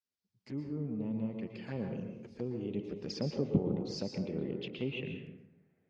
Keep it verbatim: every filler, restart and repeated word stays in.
Guru Nanak Academy affiliated with the Central Board of Secondary Education.